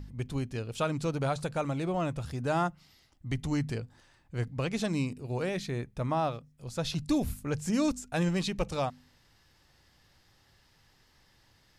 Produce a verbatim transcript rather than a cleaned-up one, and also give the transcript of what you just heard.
בטוויטר. אפשר למצוא את זה בהשטג קלמן ליברמן, את החידה בטוויטר. וברגע שאני רואה שתמר עושה שיתוף לציוץ, אני מבין שהיא פתרה.